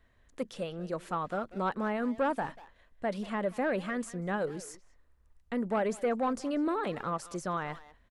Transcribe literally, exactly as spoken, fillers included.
"The king, your father, like my own brother, but he had a very handsome nose." "And what is there wanting in mine?" asked Desire.